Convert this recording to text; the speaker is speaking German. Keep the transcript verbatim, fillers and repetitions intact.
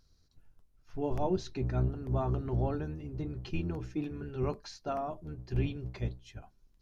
Vorausgegangen waren Rollen in den Kinofilmen "Rockstar" und "Dreamcatcher".